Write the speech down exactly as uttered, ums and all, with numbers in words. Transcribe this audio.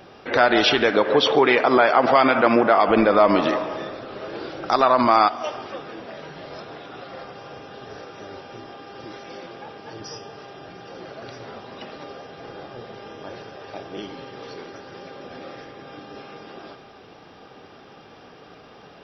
kare shi daga kuskure. Allah ya amfanar da mu da abin da zamu je. Allah rama